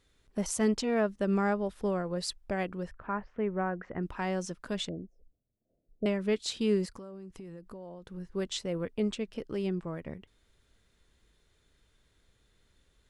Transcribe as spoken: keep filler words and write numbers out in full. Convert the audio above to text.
The center of the marble floor was spread with costly rugs and piles of cushions, their rich hues glowing through the gold with which they were intricately embroidered.